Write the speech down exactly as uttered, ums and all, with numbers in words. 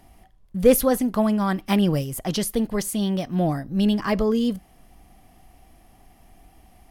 this wasn't going on anyways. I just think we're seeing it more, meaning I believe